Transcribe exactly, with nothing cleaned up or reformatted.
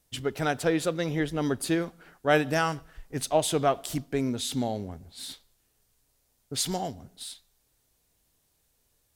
But can I tell you something? Here's number two. Write it down. It's also about keeping the small ones. The small ones.